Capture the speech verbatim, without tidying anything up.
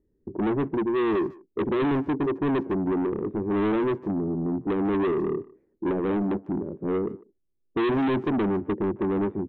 Con eso pierde, realmente creo que le conviene, o sea, se lo veamos como en un plano de, de la gran máquina, ¿sabes? Pero es muy conveniente que no tengamos en